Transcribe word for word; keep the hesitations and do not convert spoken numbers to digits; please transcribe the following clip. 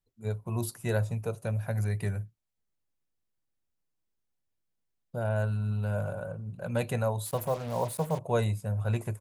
فلوس كتير عشان تقدر تعمل حاجة زي كده. فالأماكن أو السفر، هو السفر كويس يعني بيخليك